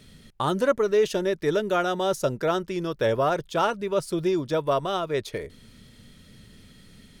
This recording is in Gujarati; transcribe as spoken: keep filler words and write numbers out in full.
આંધ્ર પ્રદેશ અને તેલંગાણામાં સંક્રાંતિનો તહેવાર ચાર દિવસ સુધી ઉજવવામાં આવે છે.